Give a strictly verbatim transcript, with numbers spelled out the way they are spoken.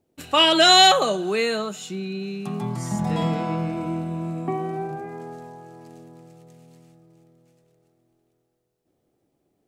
Follow, will she stay?